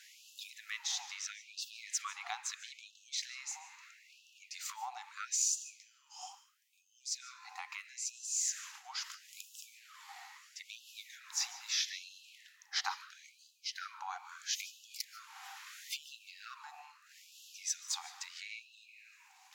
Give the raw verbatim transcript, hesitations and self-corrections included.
Viele Menschen, die sagen, ich will jetzt meine ganze Bibel durchlesen und die vorne im ersten Mose in der Genesis ursprünglich. Die Bibel kommt ziemlich schnell. Stammbäume, Stammbäume, Stiefel, viele Irmen, dieser zeugte je